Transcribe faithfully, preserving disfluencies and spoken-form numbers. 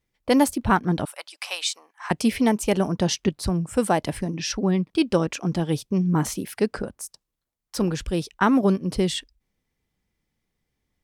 Denn das Department of Education hat die finanzielle Unterstützung für weiterführende Schulen, die Deutsch unterrichten, massiv gekürzt. Zum Gespräch am runden Tisch